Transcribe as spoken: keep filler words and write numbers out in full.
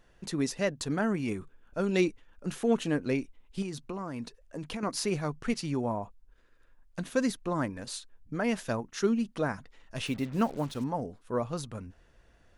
to his head to marry you, only, unfortunately, he is blind and cannot see how pretty you are." And for this blindness, Maya felt truly glad, as she did not want a mole for a husband.